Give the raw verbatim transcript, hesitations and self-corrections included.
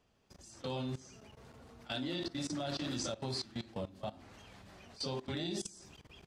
stones, and yet this machine is supposed to be confirmed. So please,